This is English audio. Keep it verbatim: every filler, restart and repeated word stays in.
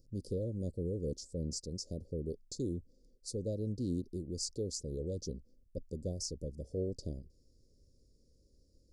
Mikhail Makarovich, for instance, had heard it too, so that indeed it was scarcely a legend, but the gossip of the whole town.